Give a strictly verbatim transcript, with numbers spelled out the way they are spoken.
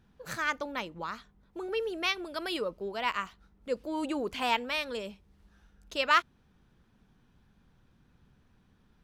คานตรงไหนวะมึงไม่มีแม่งมึงก็มาอยู่กับกูก็ได้อะเดี๋ยวกูอยู่แทนแม่งเลยโอเคปะ